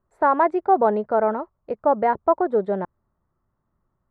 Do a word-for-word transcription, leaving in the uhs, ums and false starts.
ସାମାଜିକ ବନୀକରଣ ଏକ ବ୍ୟାପକ ଯୋଜନା।